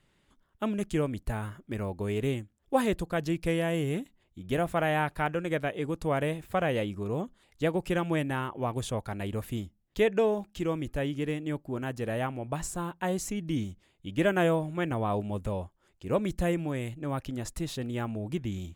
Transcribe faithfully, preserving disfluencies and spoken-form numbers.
amu nĩ kilomita mĩrongo ĩrĩ. Wahĩtũka J K I A, ingĩra bara ya kando nĩgetha ĩgũtware bara ya igũrũ ya gũkĩra mwena wa gũcoka Nairobi. Kĩndũ kilomita igĩrĩ nĩ ũkuona njĩra ya Mombasa I C D, ingĩra nayo mwena wa umotho. Kilomita ĩmwe nĩ wakinya station ya mũgithi